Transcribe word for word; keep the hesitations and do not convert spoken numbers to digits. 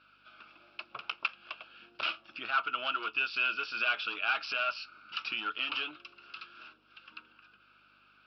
If you happen to wonder what this is, this is actually access to your engine.